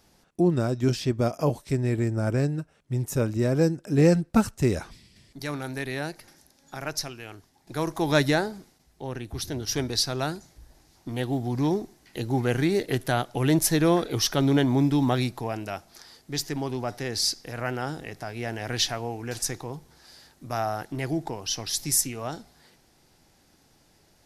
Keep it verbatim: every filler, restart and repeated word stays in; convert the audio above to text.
Una Joseba Aurkenerenaren mintzaldiaren lehen partea. Jaun Andereak, arratsaldeon. Gaurko gaia, hor ikusten duzuen bezala, negu buru, egu berri eta olentzero euskaldunen mundu magikoan da. Beste modu batez errana eta agian erresago ulertzeko, ba, neguko solstizioa